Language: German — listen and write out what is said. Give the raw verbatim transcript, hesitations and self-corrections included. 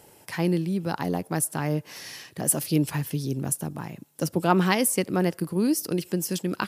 keine Liebe, I like my style. Da ist auf jeden Fall für jeden was dabei. Das Programm heißt, sie hat immer nett gegrüßt und ich bin zwischen dem